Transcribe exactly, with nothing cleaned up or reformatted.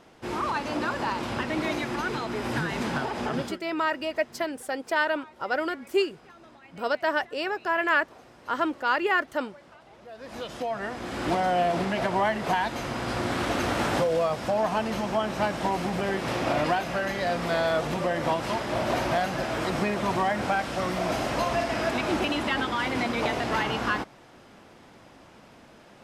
अनुचिते मार्गे गच्छन् सञ्चारम् अवरुणद्धि। भवतः एव कारणात् अहं कार्यार्थं